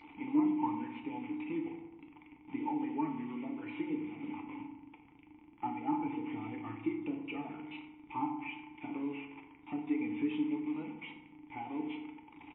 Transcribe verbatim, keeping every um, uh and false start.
In one corner stands a table, the only one we remember seeing of an apple. On the opposite side are heaped-up jars, pots, kettles, hunting and fishing implements, paddles,